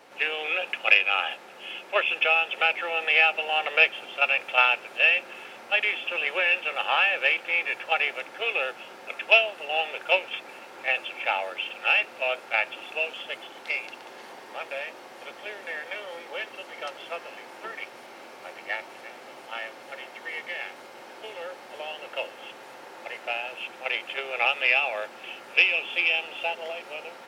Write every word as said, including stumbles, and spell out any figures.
June twenty-ninth. For Saint John's Metro and the Avalon, a mix of sun and cloud today. Light easterly winds and a high of eighteen to twenty, but cooler of twelve along the coast. And some showers tonight. Fog patches low six to eight. Monday, it'll clear near noon. Winds will become southerly thirty. By the afternoon, high of twenty-three again. Cooler along the coast. twenty-five, twenty-two, and on the hour. V O C M satellite weather.